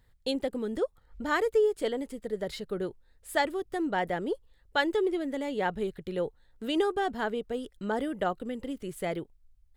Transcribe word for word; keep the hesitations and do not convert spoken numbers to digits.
ఇంతకు ముందు, భారతీయ చలనచిత్ర దర్శకుడు సర్వోత్తమ్ బాదామి పంతొమ్మిది వందల యాభై ఒకటిలో వినోబా భావేపై మరో డాక్యుమెంటరీ తీశారు.